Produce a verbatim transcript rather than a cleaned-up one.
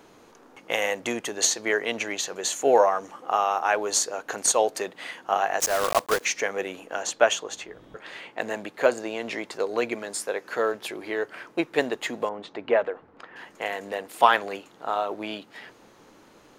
And due to the severe injuries of his forearm, uh, I was uh, consulted uh, as our upper extremity uh, specialist here. And then because of the injury to the ligaments that occurred through here, we pinned the two bones together. And then finally, uh, we